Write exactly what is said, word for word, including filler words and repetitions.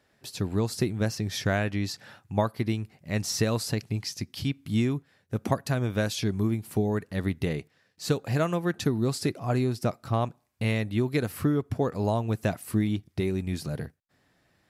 to real estate investing strategies, marketing, and sales techniques to keep you, the part-time investor, moving forward every day. So head on over to real estate audios dot com and you'll get a free report along with that free daily newsletter.